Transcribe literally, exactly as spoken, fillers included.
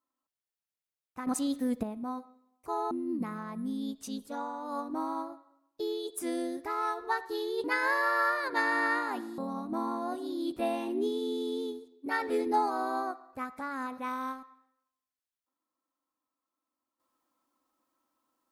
楽しくてもこんな日常もいつかはきなない思い出になるのだから